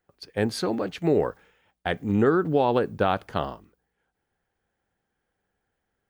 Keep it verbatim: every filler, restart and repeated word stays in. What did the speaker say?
and so much more at nerd wallet dot com.